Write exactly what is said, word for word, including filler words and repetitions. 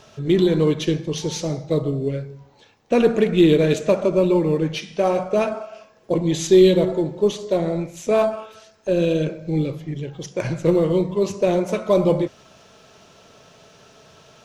millenovecentosessantadue. Tale preghiera è stata da loro recitata ogni sera con costanza, eh, non la figlia Costanza, ma con costanza, quando